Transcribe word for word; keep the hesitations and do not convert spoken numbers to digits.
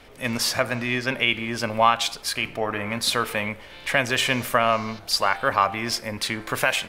in the seventies and eighties and watched skateboarding and surfing transition from slacker hobbies into professions.